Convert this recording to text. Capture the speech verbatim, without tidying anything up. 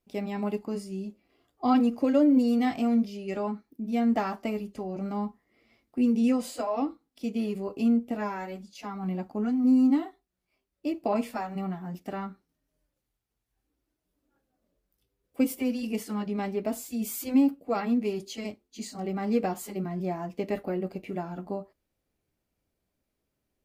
chiamiamole così, ogni colonnina è un giro di andata e ritorno, quindi io so che devo entrare, diciamo, nella colonnina e poi farne un'altra. Queste righe sono di maglie bassissime, qua invece ci sono le maglie basse e le maglie alte, per quello che è più largo.